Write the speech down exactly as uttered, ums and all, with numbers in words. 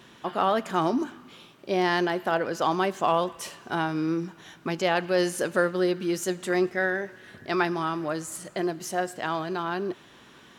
alcoholic home, and I thought it was all my fault. Um, my dad was a verbally abusive drinker, and my mom was an obsessed Al-Anon.